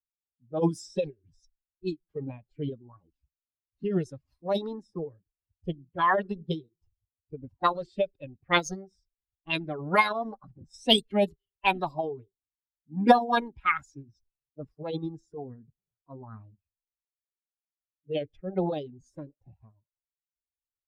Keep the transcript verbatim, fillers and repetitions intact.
those sinners eat from that tree of life. Here is a flaming sword to guard the gate to the fellowship and presence and the realm of the sacred and the holy. No one passes the flaming sword alive. They are turned away and sent to hell.